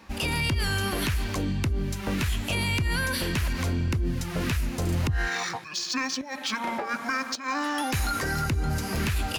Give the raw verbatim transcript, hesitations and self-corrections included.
This is what you make me do.